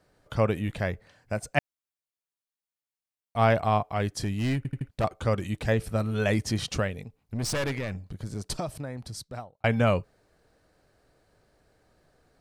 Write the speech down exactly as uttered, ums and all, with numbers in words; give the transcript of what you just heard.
co dot U K. That's I R I T U dot co dot U K for the latest training. Let me say it again because it's a tough name to spell. I know.